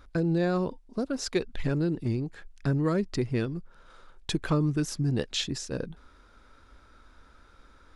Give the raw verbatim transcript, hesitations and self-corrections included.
And now let us get pen and ink and write to him to come this minute, she said.